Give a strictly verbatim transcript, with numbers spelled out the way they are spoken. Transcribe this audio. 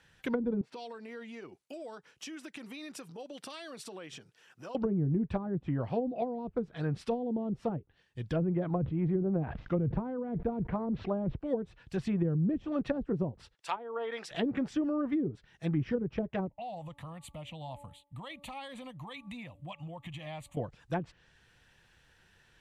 Recommend an installer near you, or choose the convenience of mobile tire installation. They'll bring your new tires to your home or office and install them on site. It doesn't get much easier than that. Go to tire rack dot com slash sports to see their Michelin test results, tire ratings, and consumer reviews, and be sure to check out all the current special offers. Great tires and a great deal. What more could you ask for? That's